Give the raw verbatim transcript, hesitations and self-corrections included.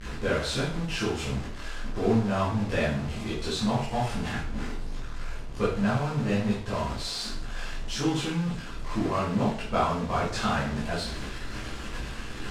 There are certain children born now and then. It does not often happen, but now and then it does. Children who are not bound by time as